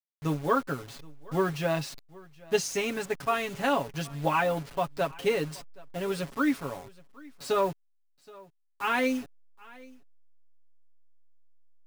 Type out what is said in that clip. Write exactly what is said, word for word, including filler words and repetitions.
the workers were just the same as the clientele, just wild, fucked up kids, and it was a free-for-all. So I